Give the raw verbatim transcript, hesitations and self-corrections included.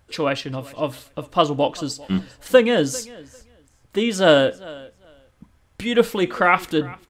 situation of, of, of puzzle boxes. Mm. Thing is, these are beautifully crafted